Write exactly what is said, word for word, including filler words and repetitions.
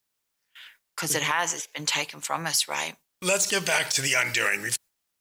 Because it has. It's been taken from us, right? Let's get back to The Undoing. We've